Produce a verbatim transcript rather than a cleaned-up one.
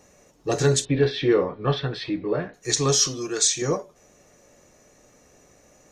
La transpiració no sensible és la sudoració.